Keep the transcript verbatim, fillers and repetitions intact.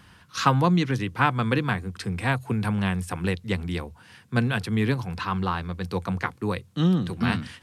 คำว่ามีประสิทธิภาพมันไม่ได้หมายถึงแค่คุณทำงานสำเร็จอย่างเดียวมันอาจจะมีเรื่องของไทม์ไลน์มาเป็นตัวกำกับด้วยถูกไหม